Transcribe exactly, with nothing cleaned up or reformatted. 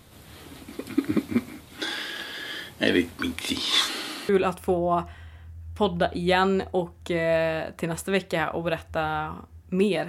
Jag vet inte. Kul att få podda igen och eh, till nästa vecka och berätta mer